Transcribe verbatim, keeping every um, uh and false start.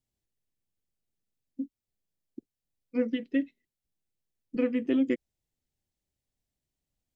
Repite, repite lo que